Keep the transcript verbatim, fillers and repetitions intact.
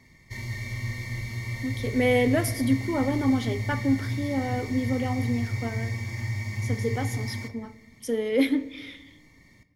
Ok, mais Lost, du coup, ah ouais, non, moi, j'avais pas compris euh, où ils voulaient en venir, quoi. Ça faisait pas sens pour moi. C'est...